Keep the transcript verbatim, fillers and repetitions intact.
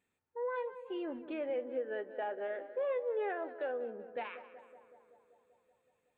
Once you get into the desert, there's no going back.